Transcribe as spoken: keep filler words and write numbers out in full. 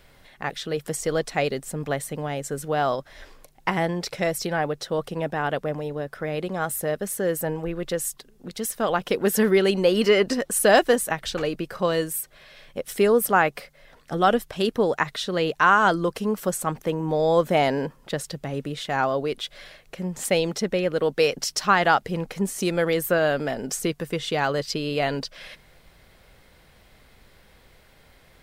actually facilitated some blessing ways as well. And Kirsty and I were talking about it when we were creating our services, and we were just we just felt like it was a really needed service, actually, because it feels like a lot of people actually are looking for something more than just a baby shower, which can seem to be a little bit tied up in consumerism and superficiality. And